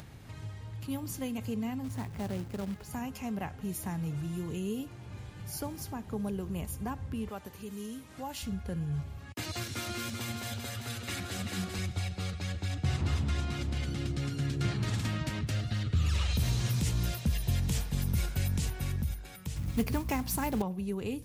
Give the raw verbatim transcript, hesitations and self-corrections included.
ខ្ញុំស្រីអ្នកកេណានិងសហការីក្រុមផ្សាយខេមរៈភាសានៃ វី អូ เอ សូមស្វាគមន៍លោកអ្នកស្ដាប់ពីរដ្ឋធានី Washingtonនៅក្នុងការផ្សាយរបស់ វី អូ เอ